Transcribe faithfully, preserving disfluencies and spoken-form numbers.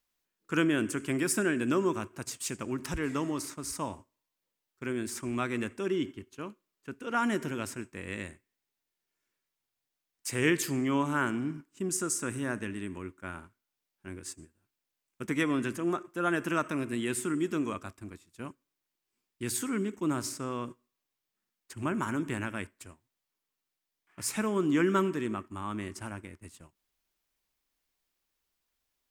그러면 저 경계선을 넘어갔다 칩시다. 울타리를 넘어서서 그러면 성막에 이제 뜰이 있겠죠. 저 뜰 안에 들어갔을 때 제일 중요한 힘써서 해야 될 일이 뭘까 하는 것입니다. 어떻게 보면 저 뜰 안에 들어갔다는 것은 예수를 믿은 것과 같은 것이죠. 예수를 믿고 나서 정말 많은 변화가 있죠. 새로운 열망들이 막 마음에 자라게 되죠.